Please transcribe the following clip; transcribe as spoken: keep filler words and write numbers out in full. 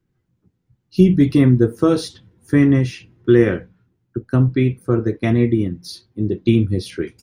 He became the first Finnish player to compete for the Canadiens in team history.